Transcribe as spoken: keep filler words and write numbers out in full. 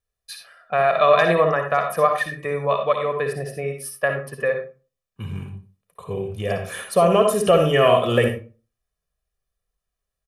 uh, or anyone like that to actually do what, what your business needs them to do. Mm-hmm. Cool. Yeah. So I noticed on your link